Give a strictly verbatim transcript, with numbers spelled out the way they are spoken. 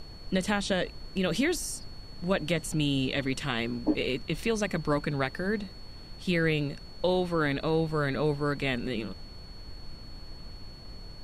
Natasha, you know, here's what gets me every time. It, it feels like a broken record, hearing over and over and over again, you know,